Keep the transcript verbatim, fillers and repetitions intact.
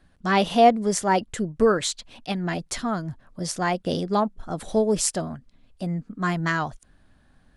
My head was like to burst, and my tongue was like a lump of holystone in my mouth.